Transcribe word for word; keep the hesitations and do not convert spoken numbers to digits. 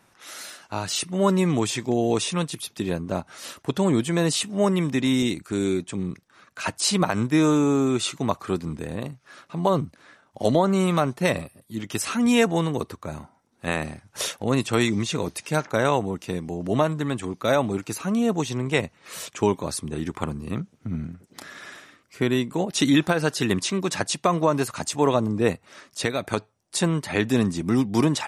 아, 시부모님 모시고 신혼집 집들이란다. 보통은 요즘에는 시부모님들이 그 좀 같이 만드시고 막 그러던데 한번 어머님한테 이렇게 상의해 보는 거 어떨까요? 예. 네. 어머니 저희 음식 어떻게 할까요? 뭐 이렇게 뭐, 뭐 만들면 좋을까요? 뭐 이렇게 상의해 보시는 게 좋을 것 같습니다. 이육팔오 님. 음. 그리고 일팔사칠 님 친구 자취방 구한 데서 같이 보러 갔는데 제가 볕은 잘 드는지 물, 물은 잘